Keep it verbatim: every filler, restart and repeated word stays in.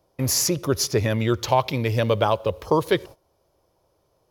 secrets to him. You're talking to him about the perfect